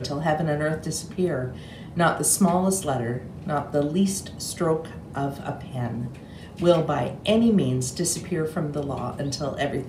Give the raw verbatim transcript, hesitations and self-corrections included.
till heaven and earth disappear, not the smallest letter, not the least stroke of a pen will by any means disappear from the law until everything